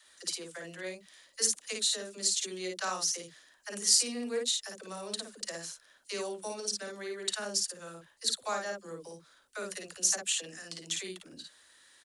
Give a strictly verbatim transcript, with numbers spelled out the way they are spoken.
The T F rendering is the picture of Miss Juliet Darcy, and the scene in which, at the moment of her death, the old woman's memory returns to her is quite admirable, both in conception and in treatment.